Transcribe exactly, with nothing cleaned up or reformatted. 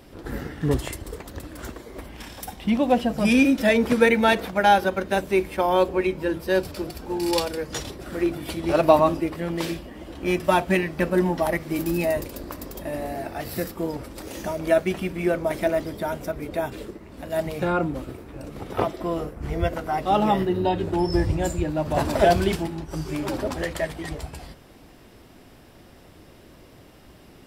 ठीक होगा जी, thank you very much. बड़ा ज़बरदस्त एक शौक, बड़ी दिलचस्प गुफ्तगू और बड़ी जोशीली देखने को मिली। एक बार फिर डबल मुबारक देनी है अशरत को कामयाबी की भी, और माशाल्लाह जो चांद सा बेटा अल्लाह ने आपको नेमत अता की। अल्हम्दुलिल्लाह की दो बेटियां थी, अल्लाह पाक फैमिली कंप्लीट हो गई।